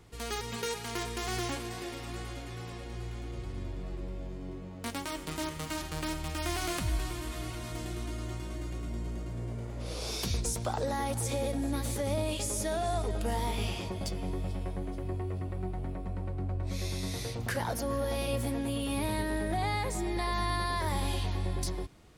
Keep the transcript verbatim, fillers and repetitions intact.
Spotlights hit my face so bright. Crowds are waving the endless night.